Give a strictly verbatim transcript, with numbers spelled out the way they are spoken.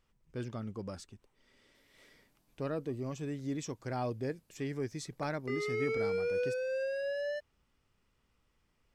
Παίζουν κανονικό μπάσκετ. Τώρα το γεγονός ότι έχει γυρίσει ο Crowder τους έχει βοηθήσει πάρα πολύ σε δύο πράγματα. Και...